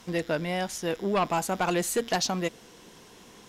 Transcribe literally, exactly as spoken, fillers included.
de commerce ou en passant par le site de la Chambre des